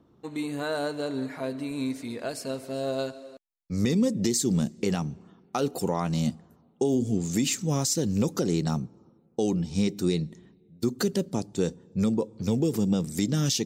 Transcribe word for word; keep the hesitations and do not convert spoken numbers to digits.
මෙම දෙසුම එනම් අල් කුර්ආනය ඔවුහු විශ්වාස නොකළේ නම් ඔවුන් හේතුවෙන් දුකට පත්ව නොබ නොබවම විනාශ